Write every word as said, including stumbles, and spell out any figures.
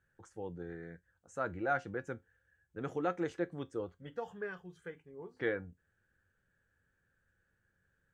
אוקספורד עשה, גילה שבעצם זה מחולק לשתי קבוצות. מתוך מאה אחוז פייק ניוז. כן.